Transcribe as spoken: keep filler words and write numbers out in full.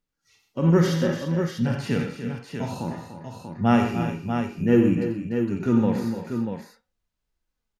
Ymrystell, natur, ochr, ochr, mae hi, newid, newid, gymorth, gymorth.